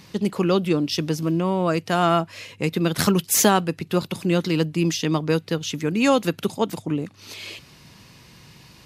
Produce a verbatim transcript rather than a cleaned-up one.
את ניקולודיון, שבזמנו הייתה, הייתי אומרת, חלוצה בפיתוח תוכניות לילדים שהן הרבה יותר שוויוניות ופתוחות וכו'.